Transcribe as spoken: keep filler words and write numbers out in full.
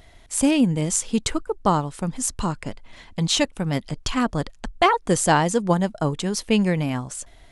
Saying this, he took a bottle from his pocket and shook from it a tablet about the size of one of Ojo's fingernails.